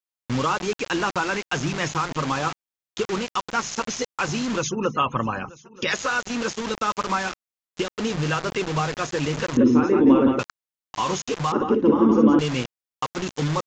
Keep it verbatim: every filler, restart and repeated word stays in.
मुराद ये कि अल्लाह ताला ने अजीम एहसान फरमाया कि उन्हें अपना सबसे अजीम रसूल अता फरमाया। कैसा अजीम रसूल अता फरमाया कि अपनी विलादत मुबारका से लेकर विसाले मुबारक तक और उसके बाद के तमाम जमाने में अपनी उम्मत